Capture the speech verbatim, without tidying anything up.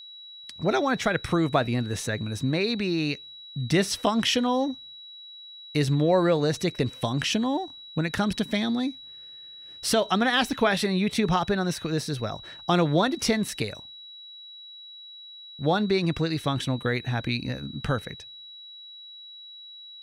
what I want to try to prove by the end of this segment is maybe dysfunctional is more realistic than functional when it comes to family. So I'm going to ask the question, and you two hop in on this, this as well. On a one to ten scale, one being completely functional, great, happy, uh, perfect.